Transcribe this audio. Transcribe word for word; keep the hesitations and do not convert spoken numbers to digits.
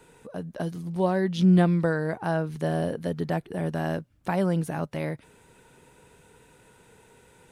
a, a large number of the the deduct or the filings out there.